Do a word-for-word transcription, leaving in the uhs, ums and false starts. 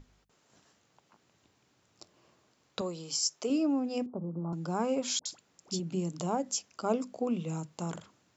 то есть ты мне предлагаешь тебе дать калькулятор